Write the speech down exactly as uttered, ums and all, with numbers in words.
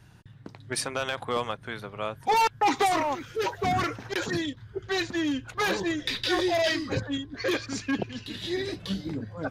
Mislim da neko je odmah tu iza vrata. O, doktor! Doktor! Beži! Beži! Beži! Beži! Beži!